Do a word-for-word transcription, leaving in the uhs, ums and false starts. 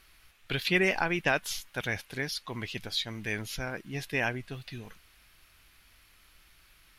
Prefiere hábitats terrestres con vegetación densa y es de hábitos diurnos.